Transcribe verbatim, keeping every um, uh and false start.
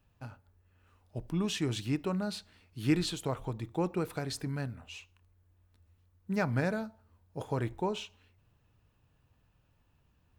Ο πλούσιος γείτονας γύρισε στο αρχοντικό του ευχαριστημένος. Μια μέρα ο χωρικός